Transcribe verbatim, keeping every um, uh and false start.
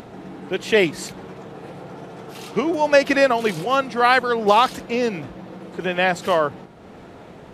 The chase. Who will make it in? Only one driver locked in to the NASCAR